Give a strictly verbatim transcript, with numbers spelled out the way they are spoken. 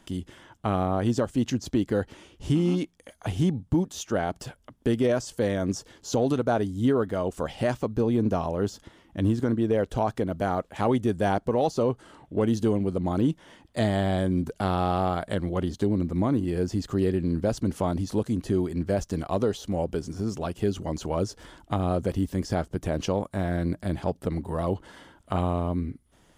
Uh, he's our featured speaker. He uh-huh. he bootstrapped Big Ass Fans, sold it about a year ago for half a billion dollars, and he's going to be there talking about how he did that, but also what he's doing with the money. And uh, and what he's doing with the money is he's created an investment fund. He's looking to invest in other small businesses like his once was uh, that he thinks have potential and, and help them grow. Um,